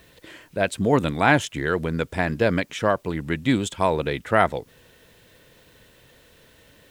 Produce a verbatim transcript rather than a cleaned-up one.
That's more than last year when the pandemic sharply reduced holiday travel.